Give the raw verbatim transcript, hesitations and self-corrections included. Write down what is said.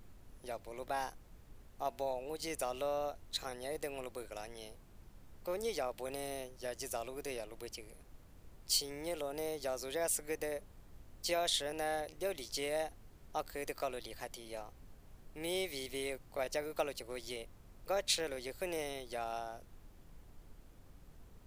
要不了吧？啊，不，我去找了常年的我了不个了呢。过年要不呢，要去找了的要了不这个。今年了呢，要做这是个的，假使呢了理解，啊，可以的搞了离开的呀。没为为国家个搞了这个嘢，我吃了以后呢，要。